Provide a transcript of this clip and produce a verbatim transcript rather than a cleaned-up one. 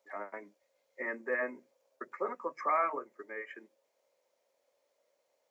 time. And then for clinical trial information,